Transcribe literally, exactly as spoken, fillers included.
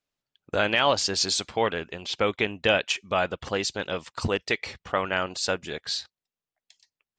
The analysis is supported in spoken Dutch by the placement of clitic pronoun subjects.